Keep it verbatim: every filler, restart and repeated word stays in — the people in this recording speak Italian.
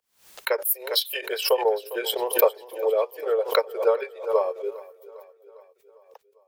Kaczynski e sua moglie sono stati tumulati nella cattedrale di Wawel.